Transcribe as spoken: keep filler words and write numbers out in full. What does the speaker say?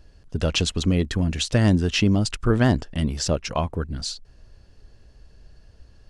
The Duchess was made to understand that she must prevent any such awkwardness.